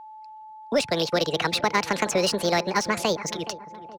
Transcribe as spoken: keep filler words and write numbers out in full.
Ursprünglich wurde diese Kampfsportart von französischen Seeleuten aus Marseille ausgeübt.